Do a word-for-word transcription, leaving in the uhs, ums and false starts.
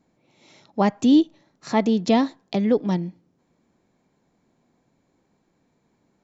Wati, Khadija and Lukman.